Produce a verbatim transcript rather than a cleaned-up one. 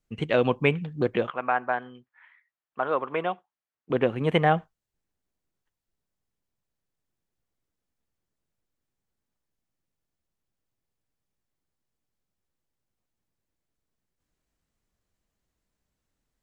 Thích ở một mình. Bữa trước là bạn bạn bạn có ở một mình không? Bữa trước thì như thế nào?